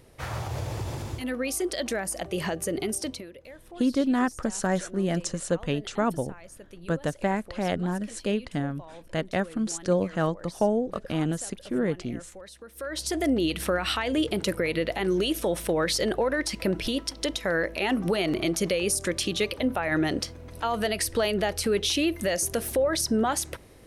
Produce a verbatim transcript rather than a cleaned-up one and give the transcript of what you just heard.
In a recent address at the Hudson Institute, Air Force he did not precisely anticipate trouble, but the fact had not escaped him that Ephraim still held the whole of Anna's securities. Air Force refers to the need for a highly integrated and lethal force in order to compete, deter, and win in today's strategic environment. Alvin explained that to achieve this, the force must